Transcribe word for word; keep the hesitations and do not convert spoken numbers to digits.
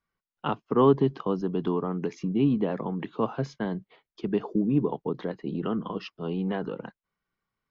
افراد تازه به دوران رسیده‌ای در امریکا هستند که به خوبی با قدرت ایران آشنایی ندارند.